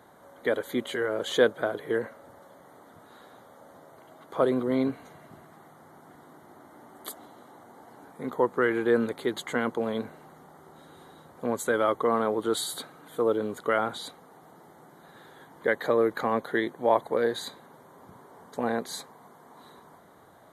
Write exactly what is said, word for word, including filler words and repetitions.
Got a future uh, shed pad here. Putting green. Incorporated in the kids' trampoline. And once they've outgrown it, we'll just fill it in with grass. Got colored concrete walkways, plants.